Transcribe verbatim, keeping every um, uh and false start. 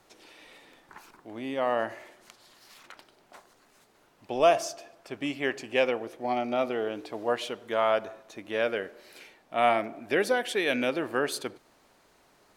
We are blessed to be here together with one another and to worship God together. Um, there's actually another verse to